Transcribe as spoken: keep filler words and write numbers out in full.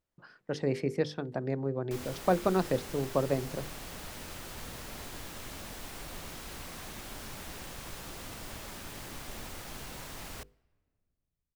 Los edificios son también muy bonitos. ¿Cuál conoces tú por dentro?